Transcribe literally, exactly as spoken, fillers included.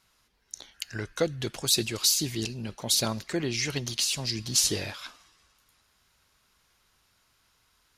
Le code de procédure civile ne concerne que les juridictions judiciaires.